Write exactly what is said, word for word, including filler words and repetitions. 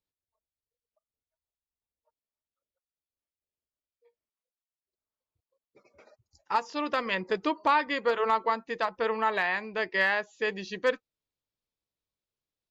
Assolutamente, tu paghi per una quantità, per una land che è sedici per